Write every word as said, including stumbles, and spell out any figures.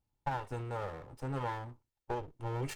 哦，真的，真的吗？我我